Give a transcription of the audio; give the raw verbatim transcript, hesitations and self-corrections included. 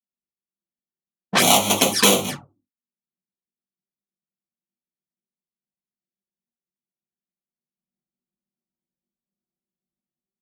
يا عم خلصانة.